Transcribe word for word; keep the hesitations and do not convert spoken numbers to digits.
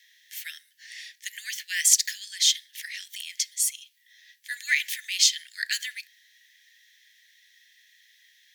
from the Northwest Coalition for Healthy Intimacy. For more information or other re-